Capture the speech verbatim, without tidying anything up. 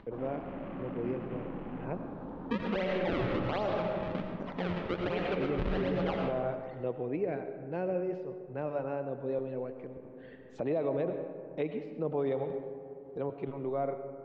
¿Verdad? No podía entrar. ¿Ah? No, no podía, nada de eso, nada, nada, no podíamos ir a cualquier... Salir a comer, X, no podíamos. Tenemos que ir a un lugar